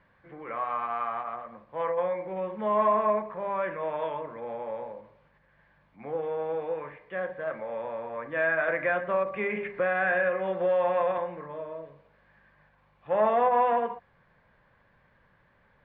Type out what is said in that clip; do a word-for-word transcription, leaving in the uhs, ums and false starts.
Buran, horongul mo kajnóról, most teszem a nyerget a kis fejlovamra. Ha